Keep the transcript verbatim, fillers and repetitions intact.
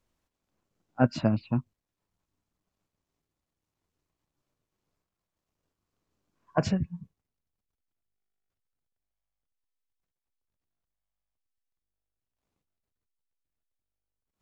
আচ্ছা আচ্ছা। আচ্ছা